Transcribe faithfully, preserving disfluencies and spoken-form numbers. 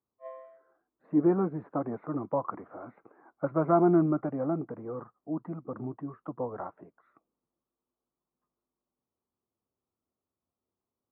Si bé les històries són apòcrifes, es basaven en material anterior útil per motius topogràfics.